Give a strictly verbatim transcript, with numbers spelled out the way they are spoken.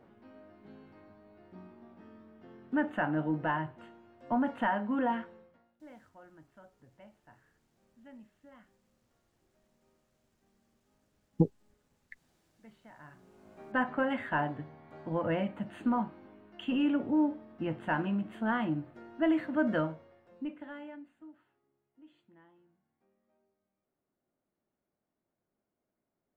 מצה מרובעת או מצה עגולה. לאכול מצות בפסח זה נפלא. בשעה בה כל אחד רואה את עצמו כאילו הוא יצא ממצרים, ולכבודו נקרא ים סוף לשניים.